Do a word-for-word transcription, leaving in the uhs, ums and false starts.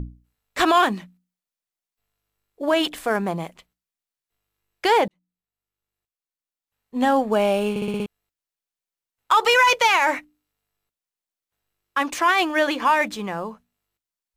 Come on. Wait for a minute. Good. No way. I'll be right there! I'm trying really hard, you know.